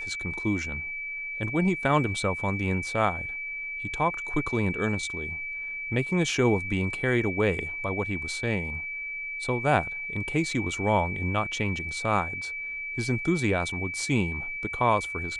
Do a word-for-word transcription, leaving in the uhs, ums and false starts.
his conclusion, and when he found himself on the inside, he talked quickly and earnestly, making a show of being carried away by what he was saying, so that, in case he was wrong in not changing sides, his enthusiasm would seem the cause for his